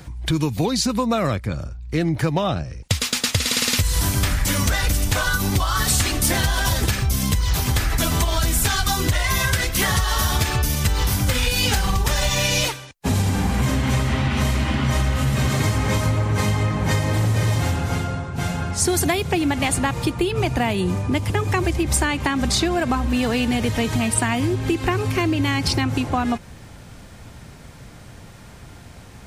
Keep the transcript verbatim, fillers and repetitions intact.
to the Voice of America in Kamai. Direct from Washington, the Voice of America, V O A.សួស្តីប្រិយមិត្តអ្នកស្ដាប់ជាទីមេត្រីនៅក្នុងកម្មវិធីផ្សាយតាមវិទ្យុរបស់ V O A នៅរាត្រីថ្ងៃសៅរ៍ទីfiveខែមីនាឆ្នាំtwo thousand